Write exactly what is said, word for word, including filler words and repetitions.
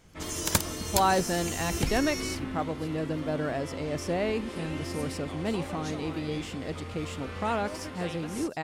Supplies and Academics, you probably know them better as A S A, and the source of many fine aviation educational products, has a new